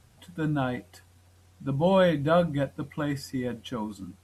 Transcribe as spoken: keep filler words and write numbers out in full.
To the night, the boy dug at the place he had chosen.